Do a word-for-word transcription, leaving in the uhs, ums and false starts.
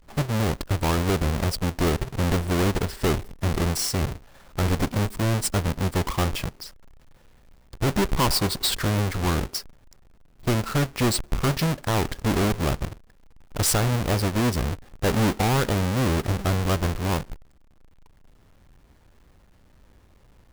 admit of our living as we did in the void of faith and in sin, under the influence of an evil conscience. Note the apostle's strange words. He encourages purging out the old leaven, assigning as a reason that you are a new and unleavened lump.